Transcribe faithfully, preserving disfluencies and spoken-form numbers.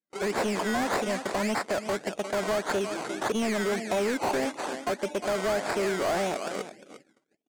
Причина, потому что вот показатель три ноль девять, вот показатель